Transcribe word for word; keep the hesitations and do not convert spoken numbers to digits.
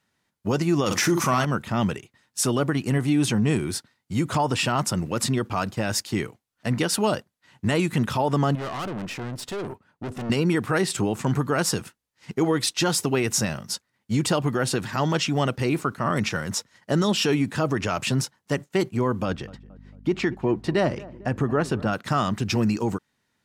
Whether you love true crime or comedy, celebrity interviews or news, you call the shots on what's in your podcast queue. And guess what? Now you can call them on your auto insurance too with the Name Your Price tool from Progressive. It works just the way it sounds. You tell Progressive how much you want to pay for car insurance, and they'll show you coverage options that fit your budget. Get your quote today at progressive dot com to join the over